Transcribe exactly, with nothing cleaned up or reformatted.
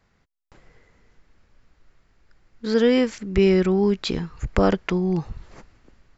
взрыв в бейруте в порту